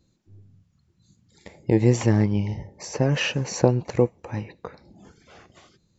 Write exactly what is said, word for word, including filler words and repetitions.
вязание саша сантропайк